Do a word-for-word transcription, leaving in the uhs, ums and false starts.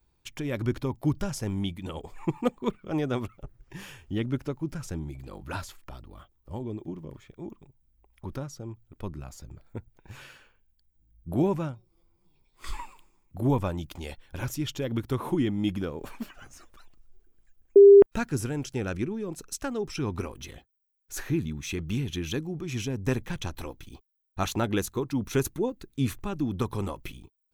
Czy jakby kto kutasem mignął. No kurwa, nie dobra. Jakby kto kutasem mignął. W las wpadła. Ogon urwał się, urwał. Kutasem pod lasem. Głowa. Głowa niknie. Raz jeszcze jakby kto chujem mignął. Tak zręcznie lawirując, stanął przy ogrodzie. Schylił się bieży, rzekłbyś, że derkacza tropi. Aż nagle skoczył przez płot i wpadł do konopi.